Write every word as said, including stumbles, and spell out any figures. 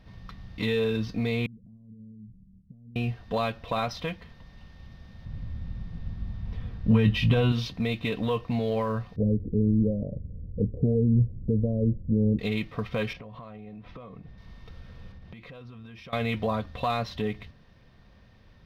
is made out of black plastic, which does make it look more like a, uh, a toy device than a professional high-end phone. Because of the shiny black plastic,